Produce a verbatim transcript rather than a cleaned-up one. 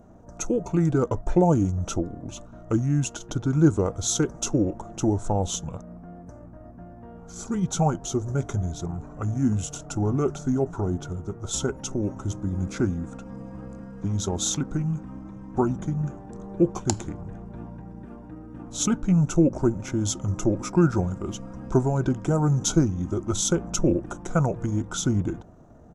Torque leader applying tools are used to deliver a set torque to a fastener. Three types of mechanism are used to alert the operator that the set torque has been achieved. These are slipping, braking, or clicking. Slipping torque wrenches and torque screwdrivers provide a guarantee that the set torque cannot be exceeded.